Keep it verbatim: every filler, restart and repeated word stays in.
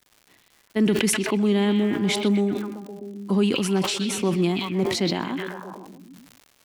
Ten dopis nikomu jinému, než tomu, koho ji označí slovně, nepředá.